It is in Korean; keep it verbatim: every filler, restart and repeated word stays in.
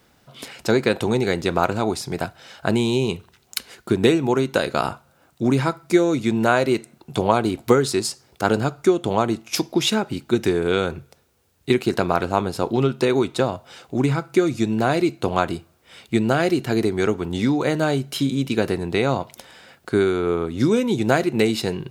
자, 그러니까 동현이가 이제 말을 하고 있습니다. 아니, 그 내일 모레 있다 이가 우리 학교 유나이티드 동아리 vs 다른 학교 동아리 축구 시합이 있거든. 이렇게 일단 말을 하면서 운을 떼고 있죠. 우리 학교 유나이티드 동아리. 유나이티드 하게 되면 여러분 유엔아이티이디가 되는데요. 그 유엔이 United Nation